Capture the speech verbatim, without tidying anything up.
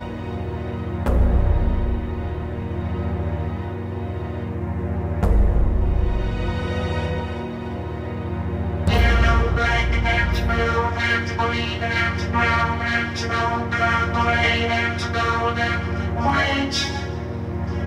White.